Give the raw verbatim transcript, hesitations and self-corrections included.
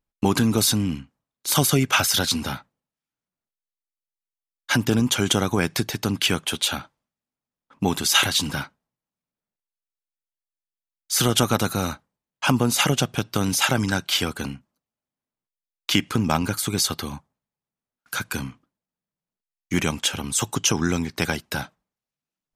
모든 것은 서서히 바스라진다. 한때는 절절하고 애틋했던 기억조차 모두 사라진다. 쓰러져 가다가 한번 사로잡혔던 사람이나 기억은 깊은 망각 속에서도 가끔 유령처럼 솟구쳐 울렁일 때가 있다.